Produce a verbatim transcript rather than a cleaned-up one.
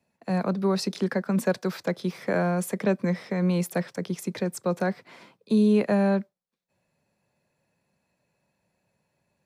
Odbyło się kilka koncertów w takich sekretnych miejscach, w takich secret spotach i